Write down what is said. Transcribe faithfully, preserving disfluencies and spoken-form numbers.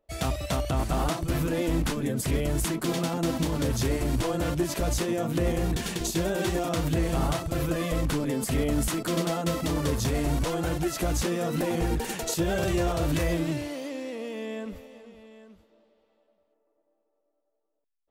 A për vrejn, kur jem s'ken, si kur nanët mu në gjen, bojna diqka që ja vlen, që ja vlen. A për vrejn, kur jem s'ken, si kur nanët mu në gjen, bojna diqka që ja vlen, që ja vlen.